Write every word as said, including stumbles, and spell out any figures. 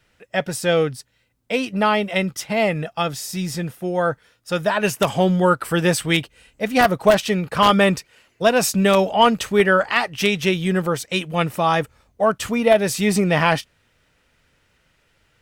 episodes eight, nine, and ten of season four. So that is the homework for this week. If you have a question, comment, let us know on Twitter at J J Universe eight one five or tweet at us using the hashtag